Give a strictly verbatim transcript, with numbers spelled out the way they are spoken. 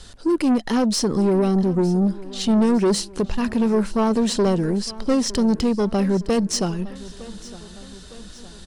Looking absently around the room, she noticed the packet of her father's letters placed on the table by her bedside.